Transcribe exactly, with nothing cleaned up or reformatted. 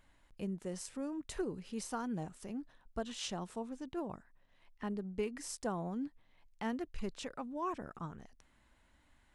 In this room, too, he saw nothing but a shelf over the door, and a big stone and a pitcher of water on it.